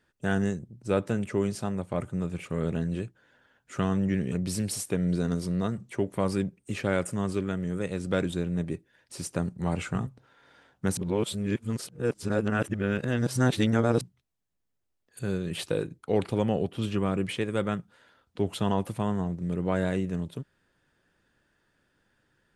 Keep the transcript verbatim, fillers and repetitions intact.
Yani zaten çoğu insan da farkındadır, çoğu öğrenci. Şu an gün- ya bizim sistemimiz en azından çok fazla iş hayatına hazırlamıyor ve ezber üzerine bir sistem var şu an. Mesela Los Angeles e, işte ortalama otuz civarı bir şeydi ve ben doksan altı falan aldım, böyle bayağı iyiydi notum.